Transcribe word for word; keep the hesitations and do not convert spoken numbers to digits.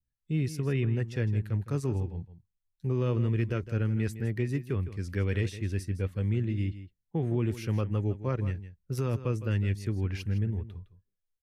и своим начальником Козловым, главным редактором местной газетенки с говорящей за себя фамилией, уволившим одного парня за опоздание всего лишь на минуту.